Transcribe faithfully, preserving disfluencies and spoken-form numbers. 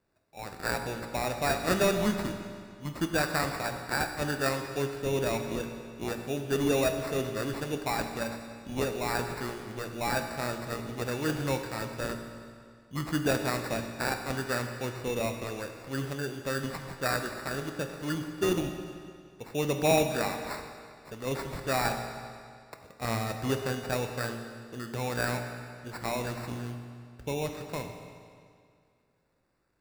on Apple, Spotify, and on YouTube. YouTube.com slash at Underground Sports Philadelphia. We get full video episodes of every single podcast. You get live streams, you get live content, you get original content. YouTube.com slash at Underground Sports Philadelphia. We're at three hundred thirty subscribers, trying to get to three fifty before the ball drops. So go subscribe. Uh, be a friend, tell a friend when you're going out this holiday season. Pull what's to come.